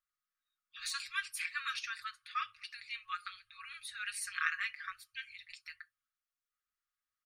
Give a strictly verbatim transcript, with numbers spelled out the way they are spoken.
Босолмол цахим орчуулгад тоо бүртгэлийн болон дүрм суурилсан аргыг хамттан хэрэглэдэг.